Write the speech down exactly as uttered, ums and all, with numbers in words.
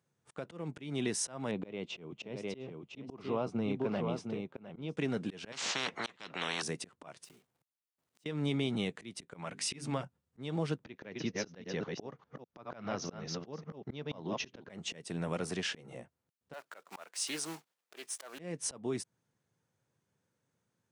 в котором приняли самое горячее участие, горячее участие и буржуазные и экономисты, экономисты, не принадлежащие ни к одной из этих партий. Тем не менее, критика марксизма не может прекратиться до тех пор, пока названный спор не получит окончательного разрешения, так как марксизм представляет собой